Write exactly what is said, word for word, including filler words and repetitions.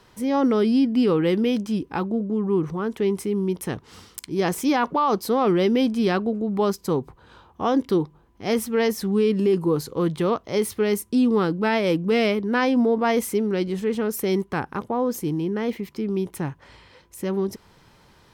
sí ọ̀nà yídì ọ̀rẹ́ méjì Agugu Road one hundred twenty meters yà sí apá ọ̀tún ọ̀rẹ́ méjì Agugu bus stop onto Expressway Lagos Ọjọ́ Express E one gba ẹ̀gbẹ́ nine Mobile SIM Registration Center apá òsì ní nine hundred fifty meters seventy